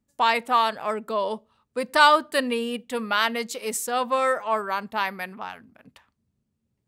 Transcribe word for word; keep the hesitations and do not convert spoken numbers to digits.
Python, or Go without the need to manage a server or runtime environment.